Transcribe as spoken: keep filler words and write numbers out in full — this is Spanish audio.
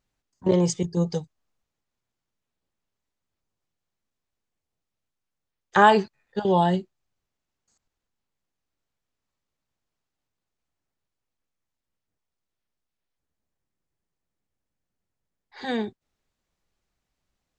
en el instituto. Ay, qué guay. Hmm.